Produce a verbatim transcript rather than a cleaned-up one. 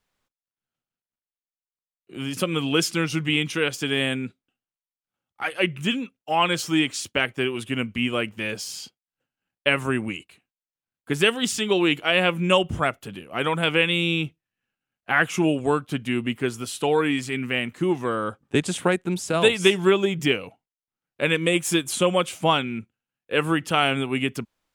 something the listeners would be interested in. I, I didn't honestly expect that it was going to be like this every week. Because every single week, I have no prep to do. I don't have any actual work to do because the stories in Vancouver... They just write themselves. They, they really do. And it makes it so much fun every time that we get to